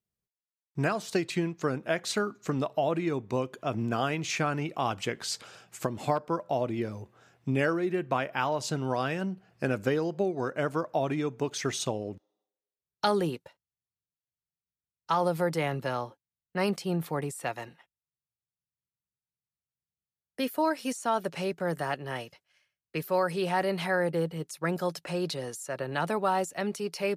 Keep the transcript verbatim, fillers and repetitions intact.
Now stay tuned for an excerpt from the audiobook of Nine Shiny Objects from Harper Audio, narrated by Allison Ryan and available wherever audiobooks are sold. A Leap. Oliver Danville, nineteen forty-seven. Before he saw the paper that night, before he had inherited its wrinkled pages at an otherwise empty table